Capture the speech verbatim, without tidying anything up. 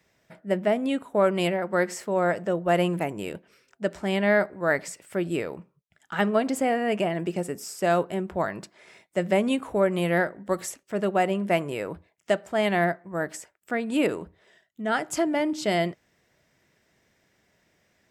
The venue coordinator works for the wedding venue. The planner works for you. I'm going to say that again because it's so important. The venue coordinator works for the wedding venue. The planner works for you. Not to mention,